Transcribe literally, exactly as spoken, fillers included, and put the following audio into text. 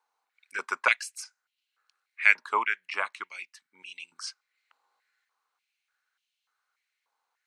that the texts had coded Jacobite meanings.